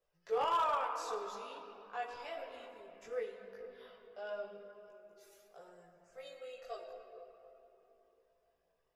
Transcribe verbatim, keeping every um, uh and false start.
God, Susie, I can't believe you drink um, uh, three-way Coke.